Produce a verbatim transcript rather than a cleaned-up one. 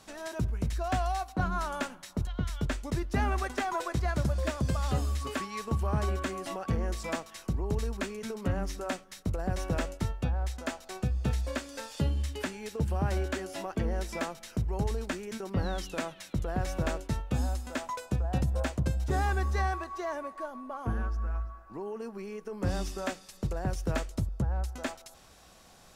till the break of dawn. We'll be jamming, we're jamming, we're jamming, we're come on. So feel the vibe is my answer. Rolling with the master blaster. Feel the vibe is my answer. Rolling with the master blaster. Jam it, jam it, jam it, come on. Rolling with the master blaster.